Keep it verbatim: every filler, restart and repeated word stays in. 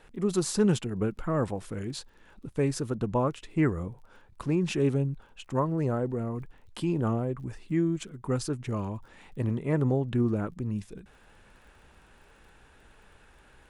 It was a sinister but powerful face, the face of a debauched hero, clean-shaven, strongly eyebrowed, keen-eyed, with huge, aggressive jaw, and an animal dewlap beneath it.